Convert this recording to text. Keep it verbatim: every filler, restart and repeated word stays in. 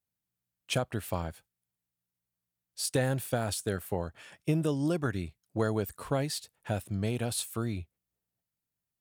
Chapter five. Stand fast, therefore, in the liberty wherewith Christ hath made us free,